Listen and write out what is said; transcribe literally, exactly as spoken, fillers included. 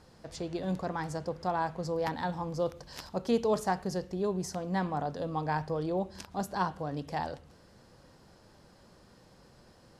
Többségi önkormányzatok találkozóján elhangzott, a két ország közötti jó viszony nem marad önmagától jó, azt ápolni kell.